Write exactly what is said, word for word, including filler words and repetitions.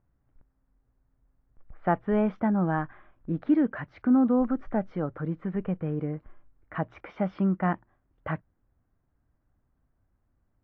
撮影したのは生きる家畜の動物たちを撮り続けている家畜写真家